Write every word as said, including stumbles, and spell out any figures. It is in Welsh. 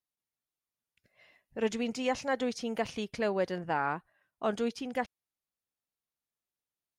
Rydw i'n deall nad wyt ti'n gallu clywed yn dda, ond wyt ti'n gallu